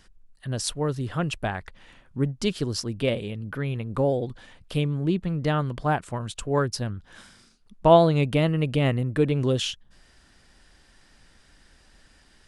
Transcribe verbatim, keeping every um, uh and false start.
and a swarthy hunchback, ridiculously gay in green and gold, came leaping down the platforms towards him, bawling again and again in good English,